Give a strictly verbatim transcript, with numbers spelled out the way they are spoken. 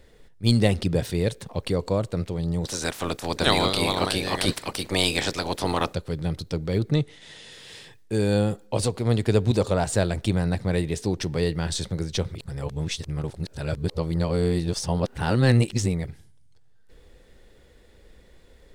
mindenki befért, aki akart, nem tudom, hogy nyolcezer fölött volt, még, akik, akik, akik, akik még esetleg otthon maradtak, vagy nem tudtak bejutni. Ö, azok mondjuk a Budakalász ellen kimennek, mert egyrészt olcsóbb a jegy, másrészt meg azért csak még menni abban is, mert ott telebből a vinya, hogy szombatnál menni, izényem.